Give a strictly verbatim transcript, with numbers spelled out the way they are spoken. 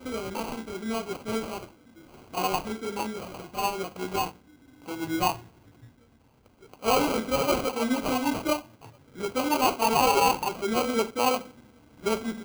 pero además introdujo defensas para la gente más necesitada de aquella comunidad. Hoy, entre con mucho gusto, le tomo la palabra al señor director del